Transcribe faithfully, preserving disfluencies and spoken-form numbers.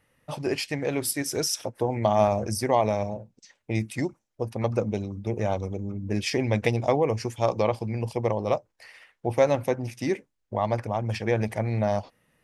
اخد ال إتش تي إم إل وال سي إس إس خدتهم مع الزيرو على اليوتيوب. قلت ما ابدا بال يعني بال- بالشيء المجاني الاول واشوف هقدر اخد منه خبره ولا لا. وفعلا فادني كتير، وعملت معاه المشاريع اللي كان